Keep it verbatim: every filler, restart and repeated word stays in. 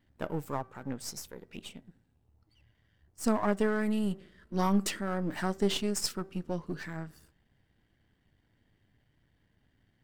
the overall prognosis for the patient. So are there any long-term health issues for people who have